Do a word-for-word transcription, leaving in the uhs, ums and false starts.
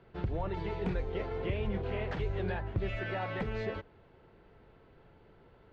Wanna get in the game, you can't get in that. It's a goddamn shit.